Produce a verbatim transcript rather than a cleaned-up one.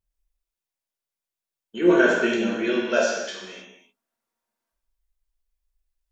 You have been a real blessing to me.